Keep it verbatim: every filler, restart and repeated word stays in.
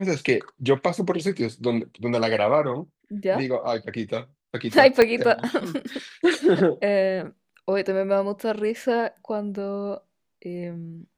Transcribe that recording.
Es que yo paso por los sitios donde, donde la grabaron, ¿Ya? digo, ay, Paquita, Ay, Paquita, te Paquita. amo. Eh, Hoy también me da mucha risa cuando em,